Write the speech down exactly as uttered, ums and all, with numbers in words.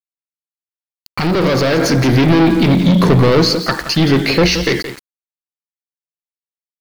Andererseits gewinnen im E-Commerce aktive Cashback